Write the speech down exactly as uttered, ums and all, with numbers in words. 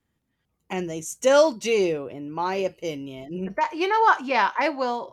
And they still do, in my opinion. That, you know what? Yeah, I will.